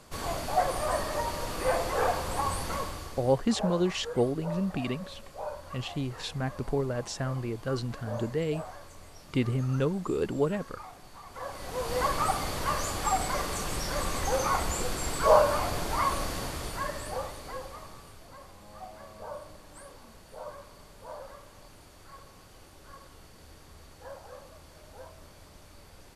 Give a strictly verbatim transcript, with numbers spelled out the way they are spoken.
All his mother's scoldings and beatings, and she smacked the poor lad soundly a dozen times a day, did him no good whatever.